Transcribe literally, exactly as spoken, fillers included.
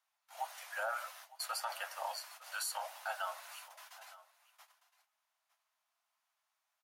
Route des Blages, route soixante-quatorze, deux cents Adin.